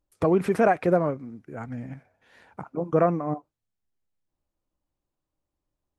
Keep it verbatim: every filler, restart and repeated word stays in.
طويل في فرق كده ما- يعني لونج ران اه.